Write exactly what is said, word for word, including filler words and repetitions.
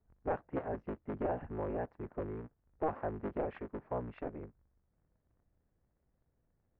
وقتی از یکدیگر حمایت میکنیم با همدیگر شکوفا میشویم.